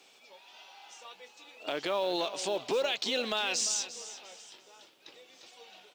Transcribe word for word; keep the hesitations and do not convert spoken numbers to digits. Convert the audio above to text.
A goal for Burak Yilmaz.